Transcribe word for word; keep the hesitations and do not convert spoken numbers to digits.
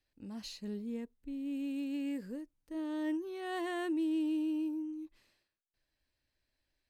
Masz lepiej ten nie miń.